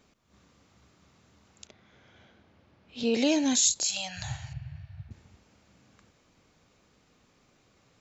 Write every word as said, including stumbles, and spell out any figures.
елена штин